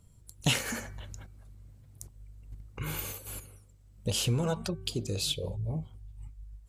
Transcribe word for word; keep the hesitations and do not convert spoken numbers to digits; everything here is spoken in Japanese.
で暇な時でしょ？